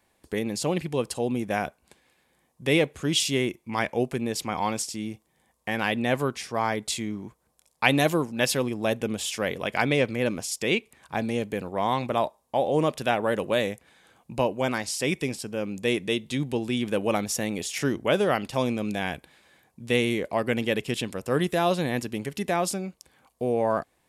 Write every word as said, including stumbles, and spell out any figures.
been. And so many people have told me that they appreciate my openness, my honesty, and I never tried to, I never necessarily led them astray. Like, I may have made a mistake, I may have been wrong, but I'll I'll own up to that right away. But when I say things to them, they they do believe that what I'm saying is true. Whether I'm telling them that they are going to get a kitchen for thirty thousand dollars and it ends up being fifty thousand dollars, or